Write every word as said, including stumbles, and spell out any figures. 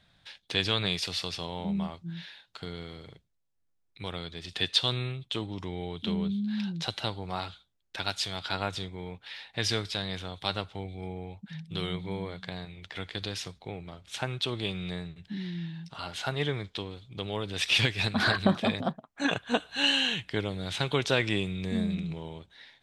대전에 있었어서 음, 막 음, 그 뭐라 해야 되지? 대천 쪽으로도 음, 차 타고 막 다 같이 막 가가지고 해수욕장에서 바다 보고 놀고 음, 약간 그렇게도 했었고 막 산 쪽에 있는 음, 아, 산 이름이 또 너무 오래돼서 기억이 안 나는데 그러면 산골짜기에 있는 음, 뭐